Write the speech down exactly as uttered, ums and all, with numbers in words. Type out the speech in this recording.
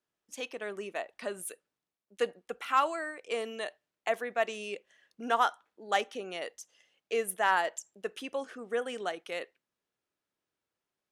take it or leave it, because the the power in everybody not liking it is that the people who really like it